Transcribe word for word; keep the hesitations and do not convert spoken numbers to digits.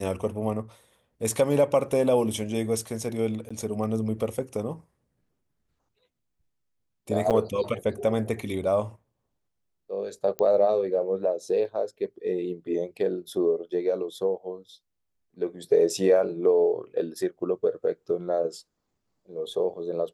al cuerpo humano. Es que a mí la parte de la evolución, yo digo, es que en serio el, el ser humano es muy perfecto, ¿no? Tiene Claro, como es todo que perfectamente equilibrado. todo está cuadrado, digamos, las cejas que eh, impiden que el sudor llegue a los ojos, lo que usted decía, lo, el círculo perfecto en las, en los ojos, en las